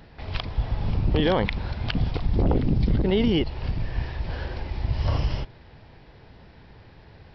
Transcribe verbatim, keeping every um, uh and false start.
What are you doing? Fucking idiot.